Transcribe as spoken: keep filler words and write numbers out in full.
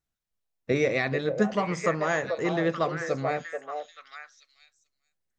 هي يعني اللي بتطلع من السماعات، ايه اللي بيطلع من السماعات؟